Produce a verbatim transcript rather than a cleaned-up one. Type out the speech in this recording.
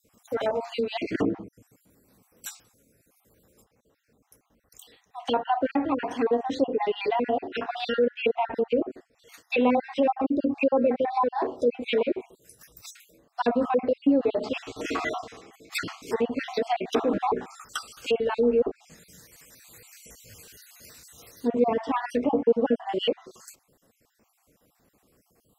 थोड़ा बोली हुई है। आता आपण अथाचा शोधला गेला आहे। आपण यामध्ये टाकूया पहिला जो आपण तो किंवा बटन आला तरी चालेल, बाजू पलटी घेऊया आणि खालच्या साईडला सुद्धा हे लावून घेऊ म्हणजे छान भरपूर बनणार आहे।